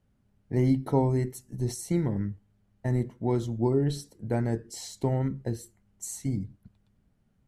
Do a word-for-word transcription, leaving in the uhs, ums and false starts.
They called it the Simum, and it was worse than a storm at sea.